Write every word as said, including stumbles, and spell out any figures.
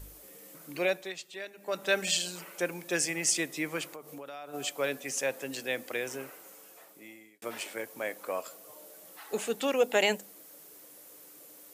Durante este ano contamos ter muitas iniciativas para comemorar os quarenta e sete anos da empresa e vamos ver como é que corre. O futuro aparente